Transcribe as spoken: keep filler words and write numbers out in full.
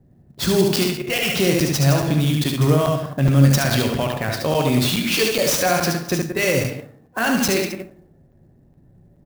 toolkit dedicated to helping you to grow and monetize your podcast audience. You should get started today and take